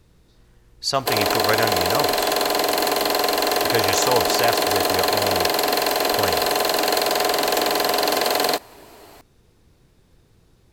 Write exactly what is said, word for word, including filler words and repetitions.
Something you put right under your nose. Because you're so obsessed with your own plane.